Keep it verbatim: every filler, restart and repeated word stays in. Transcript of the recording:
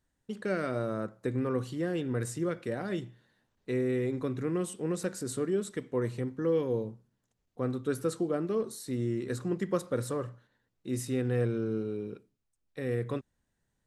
única tecnología inmersiva que hay. Eh, encontré unos, unos accesorios que, por ejemplo, cuando tú estás jugando, si es como un tipo aspersor, y si en el, eh,